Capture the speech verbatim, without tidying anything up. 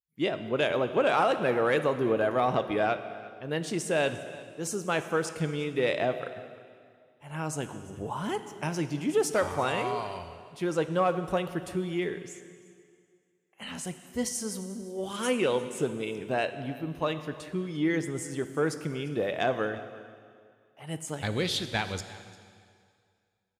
yeah, whatever. Like, whatever. I like mega raids. I'll do whatever. I'll help you out. And then she said, this is my first community day ever. And I was like, what? I was like, did you just start playing? Oh. She was like, no, I've been playing for two years. And I was like, this is wild to me that you've been playing for two years and this is your first community day ever. And it's like, I wish that was